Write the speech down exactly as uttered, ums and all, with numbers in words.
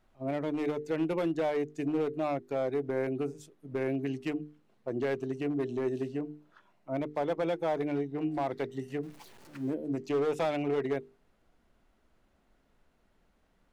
അങ്ങനെ തന്നെ ഇരുപത്തിരണ്ട് പഞ്ചായത്തിൽ നിന്ന് വരുന്ന ആൾക്കാർ ബാങ്ക് ബാങ്കിലേക്കും പഞ്ചായത്തിലേക്കും വില്ലേജിലേക്കും അങ്ങനെ പല പല കാര്യങ്ങളിലേക്കും മാർക്കറ്റിലേക്കും നിത്യോപയോഗ സാധനങ്ങൾ മേടിക്കാൻ